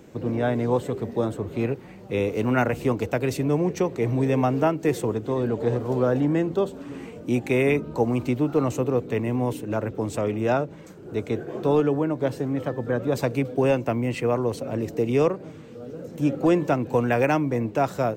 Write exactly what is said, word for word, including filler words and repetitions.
Oportunidades de negocios que puedan surgir eh, en una región que está creciendo mucho, que es muy demandante, sobre todo de lo que es el rubro de alimentos, y que como instituto nosotros tenemos la responsabilidad de que todo lo bueno que hacen nuestras cooperativas aquí puedan también llevarlos al exterior, y cuentan con la gran ventaja